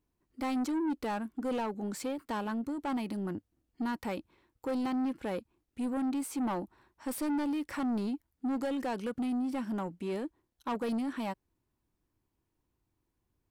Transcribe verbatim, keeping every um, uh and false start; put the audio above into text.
दाइनजौ मिटार गोलाव गंसे दालांबो बानायदोंमोन, नाथाय कल्याणनिफ्राय भिवन्डीसिमाव हसन आली खाननि मुगल गाग्लोबनायनि जाहोनाव बेयो आवगायनो हायाखै।